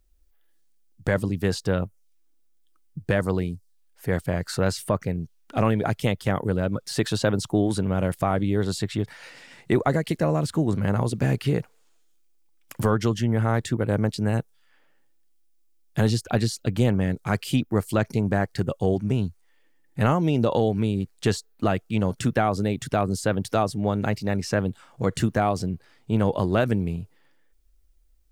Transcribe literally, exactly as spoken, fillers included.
Beverly Vista, Beverly, Fairfax. So that's fucking, I don't even, I can't count really. I'm six or seven schools in a matter of five years or six years. It, I got kicked out of a lot of schools, man. I was a bad kid. Virgil Junior High too, but I mentioned that. And I just, I just, again, man, I keep reflecting back to the old me. And I don't mean the old me, just like, you know, two thousand eight, two thousand seven, two thousand one, nineteen ninety-seven, or two thousand, you know, eleven me.